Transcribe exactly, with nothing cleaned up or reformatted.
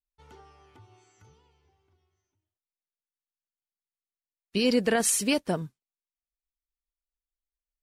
Перед рассветом.